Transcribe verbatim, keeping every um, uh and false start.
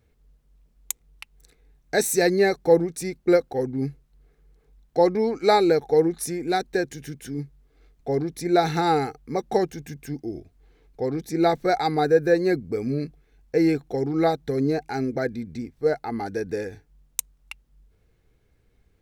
Esia nye kɔɖuti kple kɔɖu. Kɔɖu la le kɔɖuti la te tututu. Kɔɖuti la hã mekɔ tututu o. Kɔɖuti la ƒe amadede nye gbemu eye kɔɖu la tɔ nye aŋgbaɖiɖi ƒe amadede.